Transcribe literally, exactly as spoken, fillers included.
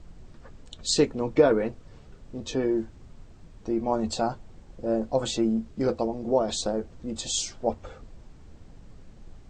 signal going into the monitor. Uh, obviously you got the wrong wire, so you need to swap